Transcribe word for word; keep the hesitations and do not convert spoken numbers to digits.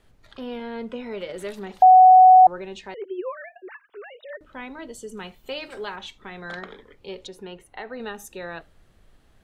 And there it is. There's my we're gonna try the Dior primer. This is my favorite lash primer. It just makes every mascara